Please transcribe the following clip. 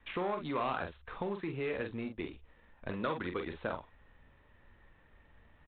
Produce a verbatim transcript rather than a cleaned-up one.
Sure, you are as cozy here as need be, and nobody but yourself.